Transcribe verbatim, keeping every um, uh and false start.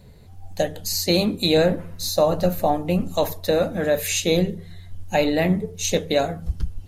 That same year saw the founding of the Refshale Island shipyard.